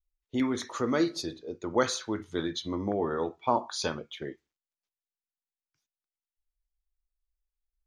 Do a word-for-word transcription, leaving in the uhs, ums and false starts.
He was cremated at the Westwood Village Memorial Park Cemetery.